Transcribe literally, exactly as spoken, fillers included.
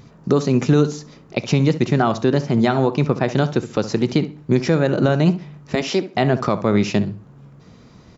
Those includes exchanges between our students and young working professionals to facilitate mutual learning, friendship, and cooperation.